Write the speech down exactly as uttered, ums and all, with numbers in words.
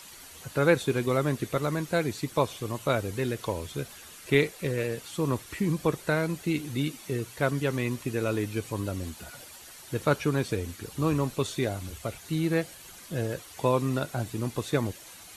attraverso i regolamenti parlamentari si possono fare delle cose che eh, sono più importanti di eh, cambiamenti della legge fondamentale. Le faccio un esempio: noi non possiamo partire eh, con, anzi non possiamo